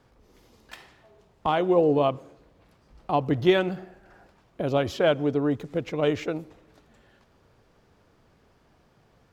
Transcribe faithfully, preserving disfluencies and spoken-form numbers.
I will, uh, I'll begin, as I said, with a recapitulation.